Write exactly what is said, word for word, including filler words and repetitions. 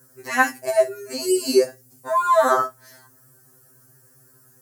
back at me. Uh.